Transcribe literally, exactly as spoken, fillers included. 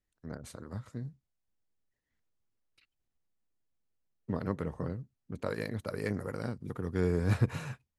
Nada salvaje. Bueno, pero joder, está bien, está bien, la verdad. Yo creo que